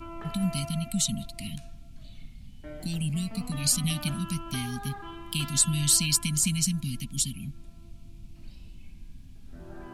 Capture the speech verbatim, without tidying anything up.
en tunteitani kysynytkään. Koulun luokkakuvassa näytin opettajalta, kiitos myös siistin sinisen paitapuseron.